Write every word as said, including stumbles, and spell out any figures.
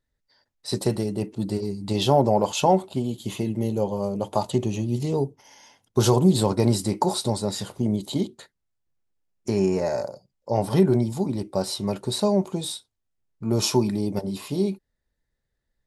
C'était des, des, des, des gens dans leur chambre qui, qui filmaient leur, euh, leur partie de jeux vidéo. Aujourd'hui, ils organisent des courses dans un circuit mythique et euh, en vrai, le niveau, il est pas si mal que ça en plus. Le show, il est magnifique.